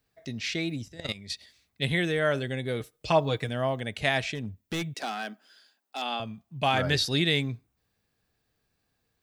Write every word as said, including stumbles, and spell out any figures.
and shady things. And here they are, they're going to go public and they're all going to cash in big time um, by right. misleading